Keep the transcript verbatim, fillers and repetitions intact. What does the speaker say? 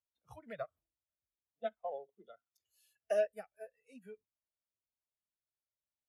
Goedemiddag. Ja, hallo, goeiedag. Uh, ja, uh, even